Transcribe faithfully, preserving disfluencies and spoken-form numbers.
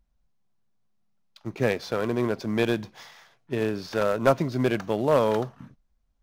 Okay, so anything that's emitted is, uh, nothing's emitted below